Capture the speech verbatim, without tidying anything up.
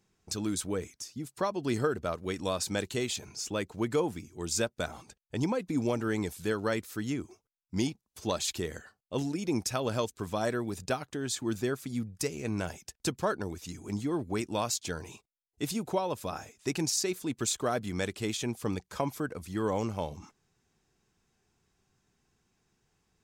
To lose weight, you've probably heard about weight loss medications like Wegovy or Zepbound, and you might be wondering if they're right for you. Meet PlushCare, a leading telehealth provider with doctors who are there for you day and night to partner with you in your weight loss journey. If you qualify, they can safely prescribe you medication from the comfort of your own home.